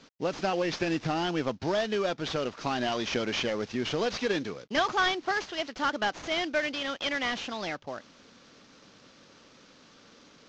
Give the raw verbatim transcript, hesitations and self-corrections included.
Let's not waste any time. We have a brand new episode of Klein Alley Show to share with you, so let's get into it. No, Klein, first we have to talk about San Bernardino International Airport.